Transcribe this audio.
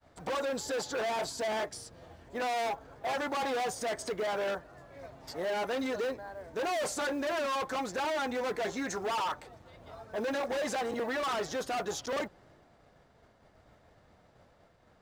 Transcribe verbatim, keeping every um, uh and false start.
Brother and sister have sex. You know, everybody has sex together. Yeah, then you then, then all of a sudden then it all comes down on you like a huge rock. And then it weighs on you and you realize just how destroyed